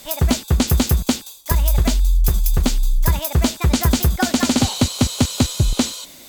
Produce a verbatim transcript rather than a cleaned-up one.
Hear the break. Gotta hear the break. Gotta hear the break. And the drum beat goes like this.